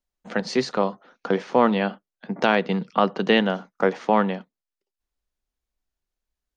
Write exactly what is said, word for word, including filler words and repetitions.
Francisco, California, and died in Altadena, California.